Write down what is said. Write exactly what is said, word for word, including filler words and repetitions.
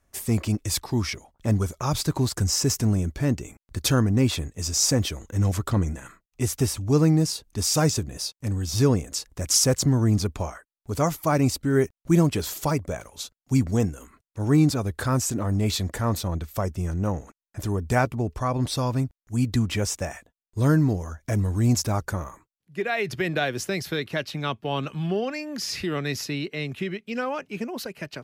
Thinking is crucial, and with obstacles consistently impending, determination is essential in overcoming them. It's this willingness, decisiveness, and resilience that sets Marines apart. With our fighting spirit, we don't just fight battles, we win them. Marines are the constant our nation counts on to fight the unknown. And through adaptable problem solving, we do just that. Learn more at marines dot com. G'day, it's Ben Davis. Thanks for catching up on Mornings here on S E N Q. But you know what? You can also catch up